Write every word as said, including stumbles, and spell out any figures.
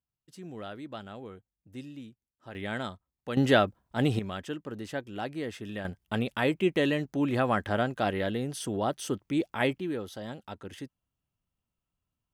ताची मुळावी बांदावळ दिल्ली, हरियाणा, पंजाब आनी हिमाचल प्रदेशाक लागीं आशिल्ल्यान आनी आयटी टॅलंट पूल ह्या वाठारांत कार्यालयीन सुवात सोदपी आयटी वेवसायांक आकर्शीत